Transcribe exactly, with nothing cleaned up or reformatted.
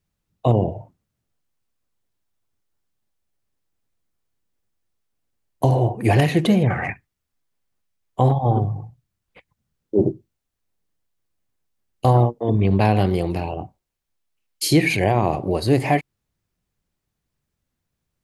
哦哦，原来是这样呀。哦，我哦，哦明白了，明白了。其实啊，我最开始。